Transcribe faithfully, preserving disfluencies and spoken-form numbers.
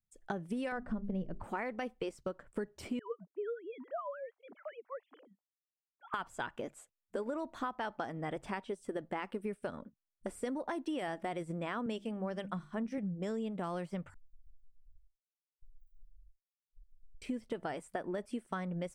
a V R company acquired by Facebook for two billion dollars in twenty fourteen. Pop sockets, the little pop-out button that attaches to the back of your phone. A simple idea that is now making more than one hundred million dollars in Bluetooth device that lets you find miss